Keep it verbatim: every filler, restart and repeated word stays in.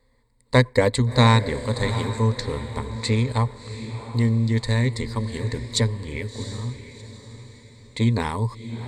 Tất cả chúng ta đều có thể hiểu vô thường bằng trí óc, nhưng như thế thì không hiểu được chân nghĩa của nó. Trí não